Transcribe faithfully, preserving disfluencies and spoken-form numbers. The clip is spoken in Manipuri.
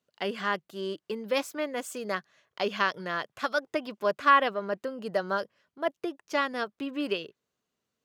ꯑꯩꯍꯥꯛꯀꯤ ꯏꯟꯕꯦꯁ꯭ꯠꯃꯦꯟꯠ ꯑꯁꯤꯅ ꯑꯩꯍꯥꯛꯅ ꯊꯕꯛꯇꯒꯤ ꯄꯣꯊꯥꯔꯕ ꯃꯇꯨꯡꯒꯤꯗꯃꯛ ꯃꯇꯤꯛ ꯆꯥꯅ ꯄꯤꯕꯤꯔꯦ ꯫